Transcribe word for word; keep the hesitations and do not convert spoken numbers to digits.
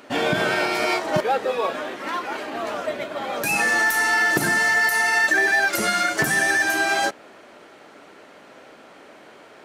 Готово.